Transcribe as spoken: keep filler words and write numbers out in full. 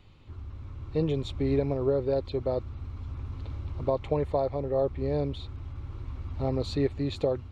engine speed. I'm going to rev that to about about twenty-five hundred R P Ms. And I'm going to see if these start